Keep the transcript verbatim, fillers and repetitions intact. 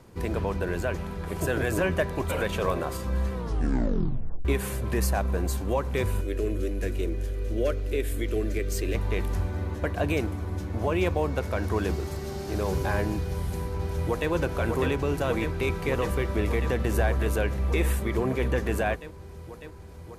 Think about the result. It's a result that puts pressure on us. If this happens, what if we don't win the game? What if we don't get selected? But again, worry about the controllables, you know, and whatever the controllables are, we take care of it, we'll get the desired result. If we don't get the desired